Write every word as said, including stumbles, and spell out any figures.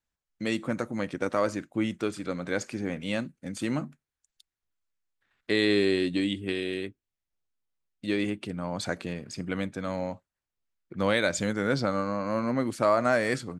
me di cuenta como de qué trataba de circuitos y las materias que se venían encima, eh, yo dije, yo dije que no, o sea, que simplemente no, no era, ¿sí me entiendes? O sea, no, no, no, no me gustaba nada de eso.